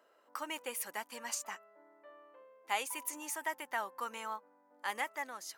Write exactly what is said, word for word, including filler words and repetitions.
込めて育てました。大切に育てたお米をあなたの食